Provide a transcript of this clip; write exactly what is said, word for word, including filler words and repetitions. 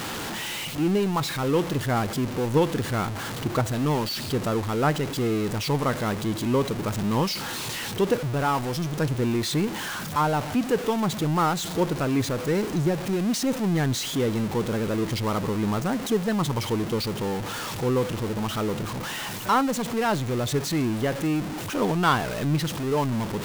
Είναι η μασχαλότριχα και η ποδότριχα του καθενός και τα ρουχαλάκια και τα σόβρακα και η κοιλότητα του καθενός, τότε μπράβο σας που τα έχετε λύσει, αλλά πείτε το μας και μας πότε τα λύσατε, γιατί εμείς έχουμε μια ανησυχία γενικότερα για τα λίγο πιο σοβαρά προβλήματα και δεν μας απασχολεί τόσο το κολότριχο και το μασχαλότριχο. Αν δεν σας πειράζει κιόλας, έτσι, γιατί ξέρω εγώ, να, εμείς σας πληρώνουμε από